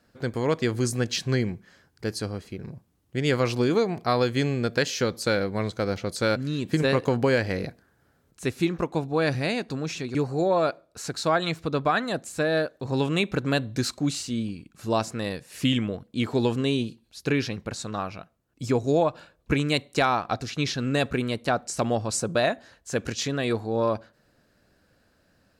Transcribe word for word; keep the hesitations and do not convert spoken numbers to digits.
Поворот є визначним для цього фільму. Він є важливим, але він не те, що це, можна сказати, що це Ні, фільм це... про ковбоя-гея. Це фільм про ковбоя-гея, тому що його сексуальні вподобання – це головний предмет дискусії, власне, фільму і головний стрижень персонажа. Його прийняття, а точніше неприйняття самого себе – це причина його